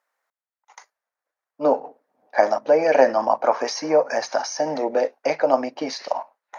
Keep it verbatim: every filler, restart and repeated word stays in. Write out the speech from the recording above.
Nu, kaj la plej renoma profesio estas sendube ekonomikisto.